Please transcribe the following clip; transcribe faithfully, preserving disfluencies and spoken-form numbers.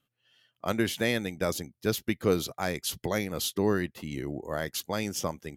Understanding doesn't, just because I explain a story to you or I explain something